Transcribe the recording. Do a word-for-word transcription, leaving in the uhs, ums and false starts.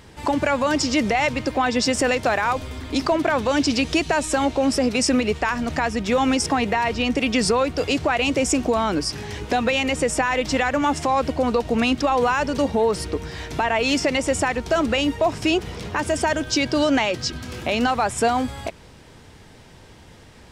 comprovante de débito com a Justiça Eleitoral e comprovante de quitação com o serviço militar no caso de homens com idade entre dezoito e quarenta e cinco anos. Também é necessário tirar uma foto com o documento ao lado do rosto. Para isso é necessário também, por fim, acessar o título N E T. É inovação,